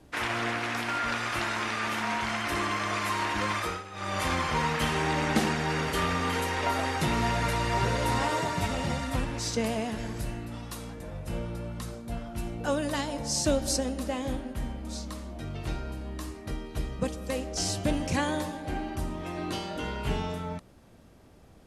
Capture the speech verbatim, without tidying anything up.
Share of life's ups and downs, but fate's been kind.